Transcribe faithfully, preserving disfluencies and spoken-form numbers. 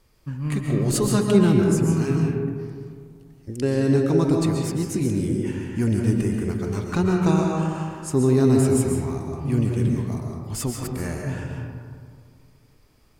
結構遅咲きなんですよね。で、仲間たちが次々に世に出ていく中、なかなかその柳瀬さんは世に出るのが遅くて、